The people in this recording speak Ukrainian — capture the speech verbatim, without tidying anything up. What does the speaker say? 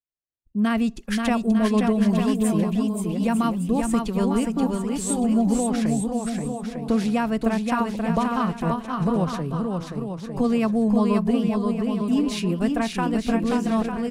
Навіть ще Навіть у молодому віці, віці я мав досить я мав велику, велику суму грошей, грошей. Тож я витрачав Тож багато, багато грошей. грошей. Коли я був молодий, молодий інші витрачали приблизно